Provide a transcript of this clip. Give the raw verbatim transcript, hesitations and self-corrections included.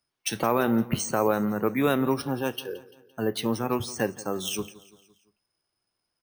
Czytałem, pisałem, robiłem różne rzeczy, ale ciężaru z serca zrzucił.